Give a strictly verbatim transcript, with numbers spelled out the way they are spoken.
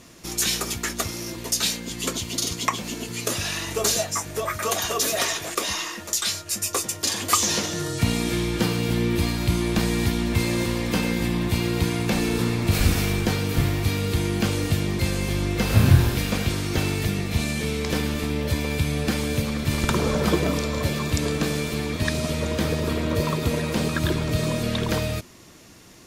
The best, the, the, the best.